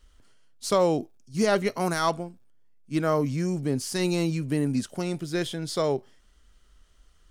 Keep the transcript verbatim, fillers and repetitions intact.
So you have your own album. You know, you've been singing, you've been in these queen positions. So